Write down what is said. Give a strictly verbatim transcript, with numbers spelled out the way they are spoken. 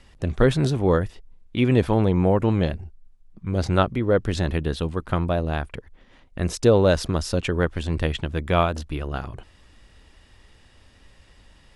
then persons of worth, even if only mortal men, must not be represented as overcome by laughter, and still less must such a representation of the gods be allowed.